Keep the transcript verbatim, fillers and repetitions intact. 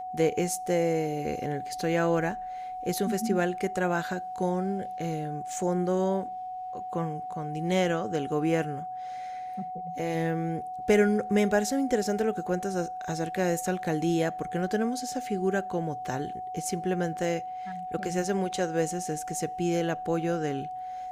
de este en el que estoy ahora es un uh-huh. festival que trabaja con eh, fondo, con, con dinero del gobierno. Okay. Eh, pero me parece muy interesante lo que cuentas a, acerca de esta alcaldía, porque no tenemos esa figura como tal. Es simplemente okay. lo que se hace muchas veces es que se pide el apoyo del,